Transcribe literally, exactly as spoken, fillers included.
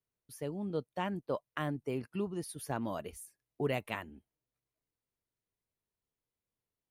segundo tanto ante el club de sus amores, Huracán.